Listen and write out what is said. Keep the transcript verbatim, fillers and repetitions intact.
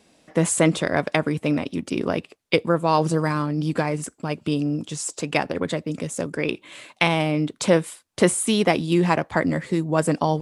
the center of everything that you do. Like it revolves around you guys like being just together, which I think is so great. And to f- to see that you had a partner who wasn't always